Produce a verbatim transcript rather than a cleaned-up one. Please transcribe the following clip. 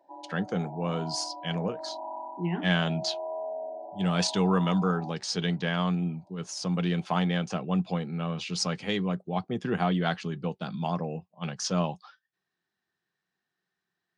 strengthen was analytics. Yeah. And, you know, I still remember like sitting down with somebody in finance at one point, and I was just like, hey, like walk me through how you actually built that model on Excel.